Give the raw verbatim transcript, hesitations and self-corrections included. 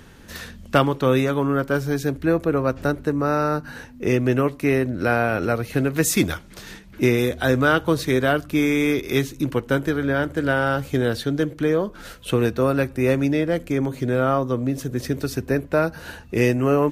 Estamos todavía con una tasa de desempleo, pero bastante más eh, menor que en la, las regiones vecinas. Eh, además, considerar que es importante y relevante la generación de empleo, sobre todo en la actividad minera, que hemos generado dos mil setecientos setenta eh, nuevos